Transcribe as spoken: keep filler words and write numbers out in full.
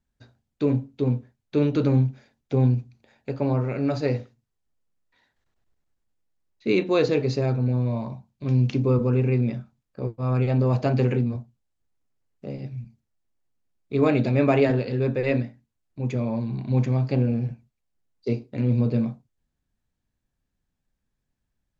Tun, tun, tun, tun, tun, tun. Es como, no sé. Sí, puede ser que sea como un tipo de polirritmia, que va variando bastante el ritmo. Eh, y bueno, y también varía el, el B P M, mucho, mucho más que el, sí, el mismo tema.